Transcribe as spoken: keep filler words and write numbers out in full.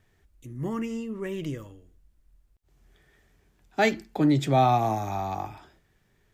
Morning Radio。はい、こんにちは。